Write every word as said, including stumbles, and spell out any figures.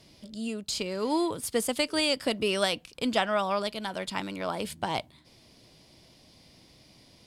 you two specifically. It could be like in general or like another time in your life, but